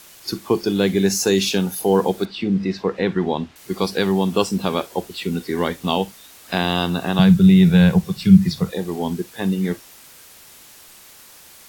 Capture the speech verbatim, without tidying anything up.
to put the legalization for opportunities for everyone, because everyone doesn't have an opportunity right now, and and I believe uh, opportunities for everyone, depending your